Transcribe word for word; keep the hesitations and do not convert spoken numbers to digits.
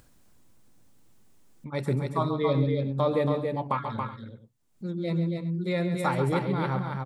หมายถึงตอนเรียนตอนเรียนมปลายเรียนเรียนเรียนสายวิทย์มาครับ